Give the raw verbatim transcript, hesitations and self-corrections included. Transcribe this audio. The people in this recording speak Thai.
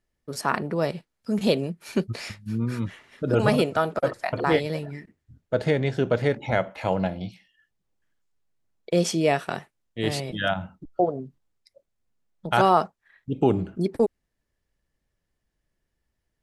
สุสานด้วยเพิ่งเห็น อืม เพิ่งเดี๋ยวโทษมาเห็นตอนเปิดแฟลชไลประเทศท์อะไรเงี้ยประเทศนี้คือประเทศแถบแถวไหนเอเชียค่ะเอใช่เชียญี่ปุ่นแล้วอ่ะก็ญี่ปุ่นญี่ปุ่น